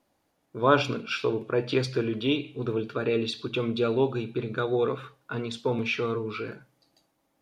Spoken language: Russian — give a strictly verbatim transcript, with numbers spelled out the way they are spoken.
Важно, чтобы протесты людей удовлетворялись путем диалога и переговоров, а не с помощью оружия.